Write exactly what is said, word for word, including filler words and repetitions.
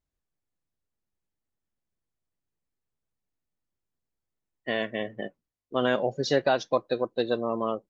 হ্যাঁ, হ্যাঁ, হ্যাঁ। মানে অফিসের কাজ করতে করতে যেন আমার